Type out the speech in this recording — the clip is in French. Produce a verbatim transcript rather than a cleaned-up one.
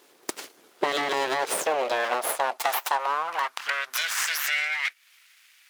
Elle est la version de l'Ancien Testament la plus diffusée.